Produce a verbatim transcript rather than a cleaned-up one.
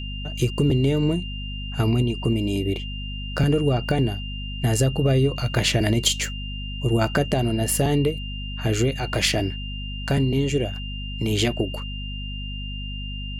ikumi n'emwe hamwe n'ikumi n'ibiri. Kandi orwakana naza kubayo akashana n'ekicu. Orwakataano na Sande hajwe akashana kandi n'enjura neija kugwa.